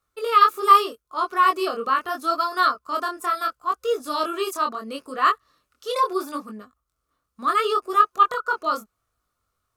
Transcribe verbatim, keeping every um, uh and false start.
तपाईँले आफूलाई अपराधीहरूबाट जोगाउन कदम चाल्न कति जरुरी छ भन्ने कुरा किन बुझ्नुहुन्न? मलाई यो कुरा पटक्क पच्दैन।